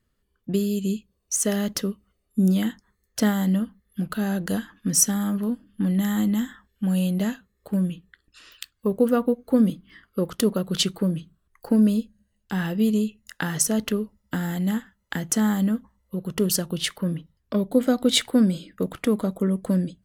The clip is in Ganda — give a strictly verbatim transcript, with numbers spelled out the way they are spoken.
bbiri, ssatu, nnya, ttaano, mukaaga, musanvu, munaana, mwenda, kkumi. Okuva ku kkumi okutuuka ku kikumi: kkumi, abiri, asatu, ana, ataano okutuusa ku kikumi. Okuva ku kikumi okutuuka ku lukumi: